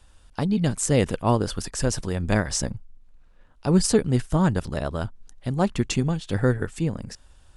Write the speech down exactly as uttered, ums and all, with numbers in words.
I need not say that all this was excessively embarrassing. I was certainly fond of Layla, and liked her too much to hurt her feelings,